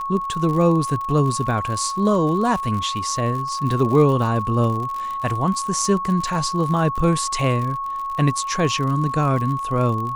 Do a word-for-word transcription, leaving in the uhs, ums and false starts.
Look to the rose that blows about her, slow, laughing, she says, into the world I blow. At once the silken tassel of my purse tear, and its treasure on the garden throw.